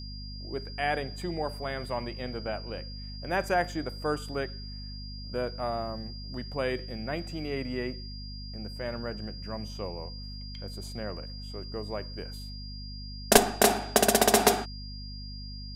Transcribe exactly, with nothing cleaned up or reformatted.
with adding two more flams on the end of that lick. And that's actually the first lick that um, we played in nineteen eighty-eight in the Phantom Regiment drum solo. That's a snare lick. So it goes like this.